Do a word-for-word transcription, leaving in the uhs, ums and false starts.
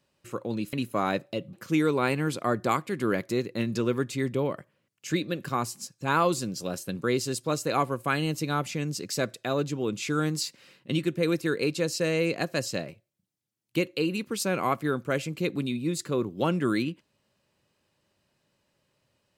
for only fifty-five dollars at clear aligners are doctor-directed and delivered to your door. Treatment costs thousands less than braces, plus they offer financing options, accept eligible insurance, and you could pay with your H S A, F S A. Get eighty percent off your impression kit when you use code WONDERY